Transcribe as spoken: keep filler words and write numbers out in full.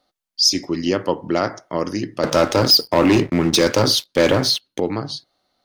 S'hi collia poc blat, ordi, patates, oli, mongetes, peres, pomes.